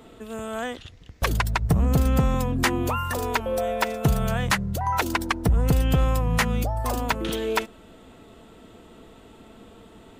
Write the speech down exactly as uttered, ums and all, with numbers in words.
Right. Oh no, come phone, maybe right. Oh, you know you call me.